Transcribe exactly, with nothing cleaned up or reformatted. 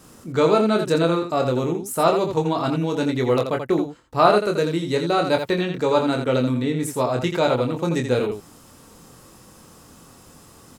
Governor general ಆದವರು ಸಾರ್ವಭೌಮ ಅನುಮೋದನೆಗೆ ಒಳಪಟ್ಟು ಭಾರತದಲ್ಲಿ ಎಲ್ಲಾ ಲೆಫ್ಟಿನೆಂಟ್ ಗವರ್ನರ್ಗಳನ್ನು ನೇಮಿಸುವ ಅಧಿಕಾರವನ್ನು ಹೊಂದಿದ್ದರು.